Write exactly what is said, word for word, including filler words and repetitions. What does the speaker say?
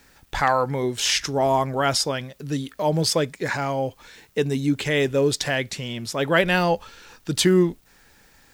power moves, strong wrestling, the almost like how in the U K those tag teams, like right now, the two